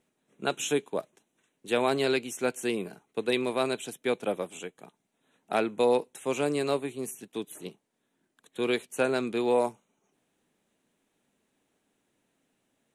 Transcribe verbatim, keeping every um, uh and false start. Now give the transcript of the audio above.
Na przykład działania legislacyjne podejmowane przez Piotra Wawrzyka albo tworzenie nowych instytucji, których celem było